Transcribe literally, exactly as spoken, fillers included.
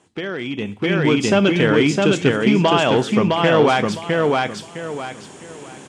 Buried in Greenwood Cemetery, just a few miles from Kerouac's.